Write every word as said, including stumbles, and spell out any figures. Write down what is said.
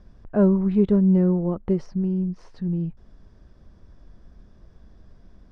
Oh, you don't know what this means to me.